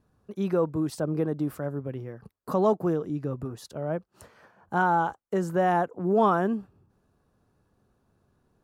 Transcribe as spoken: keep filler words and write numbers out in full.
ego boost I'm going to do for everybody here. Colloquial ego boost, all right? Uh, is that, one,